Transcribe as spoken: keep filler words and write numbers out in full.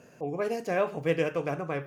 ผมก็ไม่แน่ใจว่าผมไปเดินตรงนั้นทำไม